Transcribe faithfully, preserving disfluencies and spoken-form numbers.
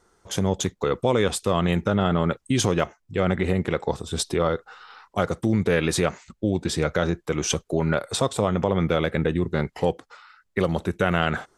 sen otsikko jo paljastaa, niin tänään on isoja ja ainakin henkilökohtaisesti aika tunteellisia uutisia käsittelyssä, kun saksalainen valmentajalegenda Jürgen Klopp ilmoitti tänään